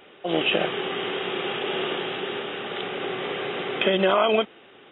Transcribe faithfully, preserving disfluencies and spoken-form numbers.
Double check. Okay, now I want